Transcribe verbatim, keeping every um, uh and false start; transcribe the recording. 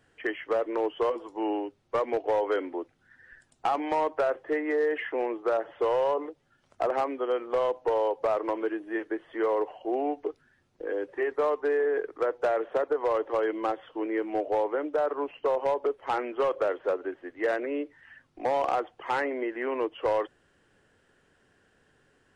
کشور نوساز بود و مقاوم بود، اما در طی شانزده سال الحمدلله با برنامه‌ریزی بسیار خوب تعداد و درصد واحدهای مسکونی مقاوم در روستاها به پنجاه درصد رسید. یعنی ما از پنج میلیون و چهارصد